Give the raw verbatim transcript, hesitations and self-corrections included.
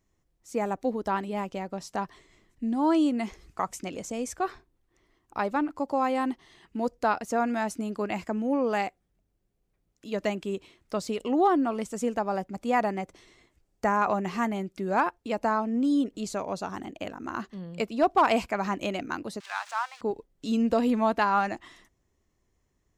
Siellä puhutaan jääkiekosta noin kaksikymmentäneljä seitsemän aivan koko ajan, mutta se on myös niin kuin ehkä mulle jotenkin tosi luonnollista sillä tavalla, että mä tiedän, että tämä on hänen työ ja tämä on niin iso osa hänen elämää. Mm. Että jopa ehkä vähän enemmän kuin se työ. Tämä on niin kuin intohimo, tämä on